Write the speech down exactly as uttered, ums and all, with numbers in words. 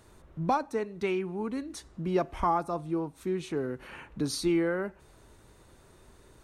But then they wouldn't be a part of your future this year.